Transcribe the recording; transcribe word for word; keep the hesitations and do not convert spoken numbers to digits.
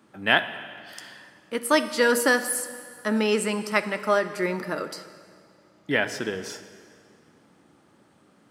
Annette? It's like Joseph's amazing Technicolor Dreamcoat. Yes, it is.